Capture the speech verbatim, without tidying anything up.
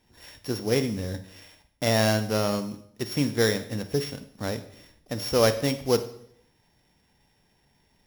just waiting there. And um, it seems very inefficient, right? And so I think what